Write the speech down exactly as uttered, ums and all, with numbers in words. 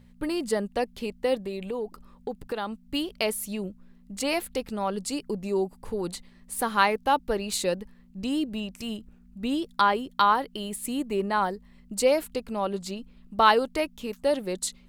ਆਪਣੇ ਜਨਤਕ ਖੇਤਰ ਦੇ ਲੋਕ ਉਪਕ੍ਰਮ ਪੀਐੱਸਯੂ, ਜੈਵ ਟੈਕਨੋਲੋਜੀ ਉਦਯੋਗ ਖੋਜ ਸਹਾਇਤਾ ਪਰਿਸ਼ਦ ਡੀਬੀਟੀ ਬੀਆਈਆਰਏਸੀ ਦੇ ਨਾਲ ਜੈਵ ਟੈਕਨੋਲੋਜੀ ਬਾਇਓਟੈਕ ਖੇਤਰ ਵਿੱਚ